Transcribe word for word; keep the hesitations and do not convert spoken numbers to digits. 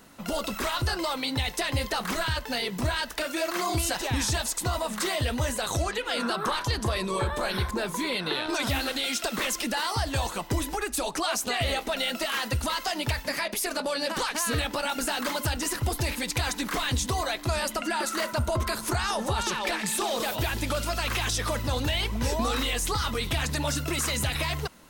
Боту правда, но меня тянет обратно. И братка вернулся, Ижевск снова в деле. Мы заходим, и на батле двойное проникновение. Но я надеюсь, что без кидала Леха, пусть будет все классно. И оппоненты адекватно, не как на хайпе сердобольный плакс. Мне пора бы задуматься о дисках пустых, ведь каждый панч дурак. Но я оставляю след на попках фрау ваших, как Зорро. Я пятый год в этой каше, хоть ноунейм, но не слабый. Каждый может присесть за хайп.